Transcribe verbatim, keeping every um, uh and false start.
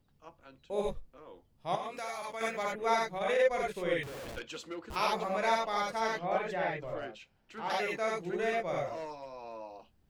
ओह, हम त अपन बटुआ घरे पर छोड़ि दो। आब हमरा पाछा घर जाय पड़त। आ एतऽ घुरे पर